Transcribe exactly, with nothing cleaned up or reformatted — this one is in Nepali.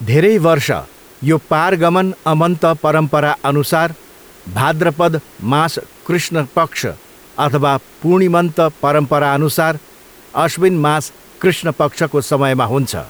धेरै वर्ष यो पारगमन अमन्त परम्पराअनुसार भाद्रपद मास कृष्ण पक्ष अथवा पूर्णिमन्त परम्पराअनुसार अश्विन मास कृष्ण पक्षको समयमा हुन्छ।